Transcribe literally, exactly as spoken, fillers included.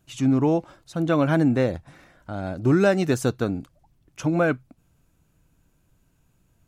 기준으로 선정을 하는데 아, 논란이 됐었던 정말